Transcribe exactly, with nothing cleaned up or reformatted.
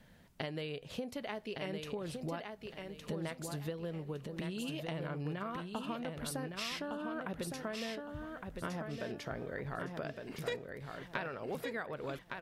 And they hinted at the end towards what at the, end towards the next what villain would be, villain and I'm not one hundred percent sure. I've been trying to... I've been I haven't been trying very hard, but... I haven't been trying very hard. I don't know. We'll figure out what it was.